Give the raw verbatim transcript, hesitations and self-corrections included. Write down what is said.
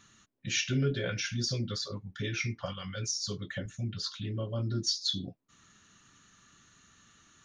Ich stimme der Entschließung des Europäischen Parlaments zur Bekämpfung des Klimawandels zu.